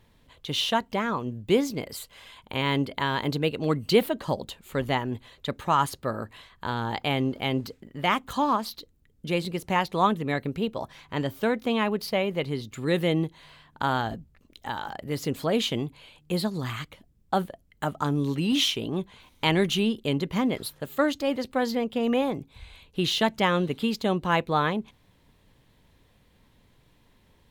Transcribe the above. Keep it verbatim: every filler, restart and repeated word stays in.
to shut down business and uh, and to make it more difficult for them to prosper. Uh, and and that cost, Jason, gets passed along to the American people. And the third thing I would say that has driven uh, uh, this inflation is a lack of of unleashing energy independence. The first day this president came in, he shut down the Keystone Pipeline.